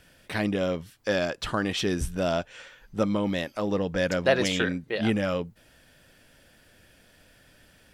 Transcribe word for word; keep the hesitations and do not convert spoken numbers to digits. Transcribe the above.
kind of uh, tarnishes the the moment a little bit of that Wayne, is true. Yeah. you know,